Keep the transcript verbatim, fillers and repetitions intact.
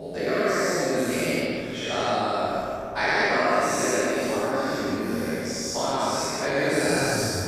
They are assessing this game. Uh, I can honestly say that these are two new things. Honestly, I think this is